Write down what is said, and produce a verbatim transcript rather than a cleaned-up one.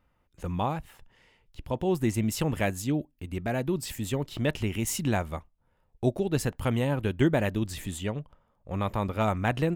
The Moth, qui propose des émissions de radio et des balados-diffusions qui mettent les récits de l'avant. Au cours de cette première de deux balados-diffusions, on entendra Madeleine